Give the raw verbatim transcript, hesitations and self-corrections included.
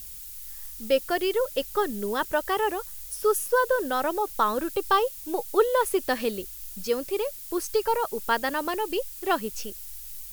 ବେକରିରୁ ଏକ ନୂଆ ପ୍ରକାରର ସୁସ୍ୱାଦୁ ନରମ ପାଉଁରୁଟି ପାଇ ମୁଁ ଉଲ୍ଲସିତ ହେଲି, ଯେଉଁଥିରେ ପୁଷ୍ଟିକର ଉପାଦାନମାନ ବି ରହିଛି।